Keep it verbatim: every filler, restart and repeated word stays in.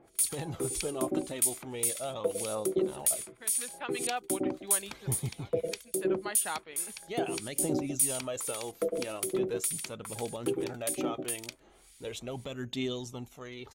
It's been, it's been off the table for me. Oh, well, you know. I... Christmas coming up. What do I need to do this instead of my shopping? Yeah, make things easy on myself. You know, do this instead of a whole bunch of internet shopping. There's no better deals than free.